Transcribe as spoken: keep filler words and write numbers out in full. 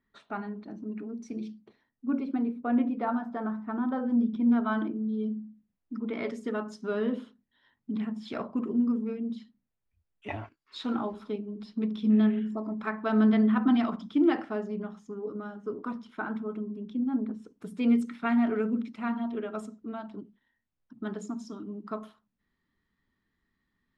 Spannend, also mit Umziehen. Ich, gut, ich meine, die Freunde, die damals da nach Kanada sind, die Kinder waren irgendwie, gut, der Älteste war zwölf und der hat sich auch gut umgewöhnt. Ja. Schon aufregend mit Kindern vor kompakt, weil man dann hat man ja auch die Kinder quasi noch so immer so, oh Gott, die Verantwortung mit den Kindern, dass das denen jetzt gefallen hat oder gut getan hat oder was auch immer, dann hat man das noch so im Kopf.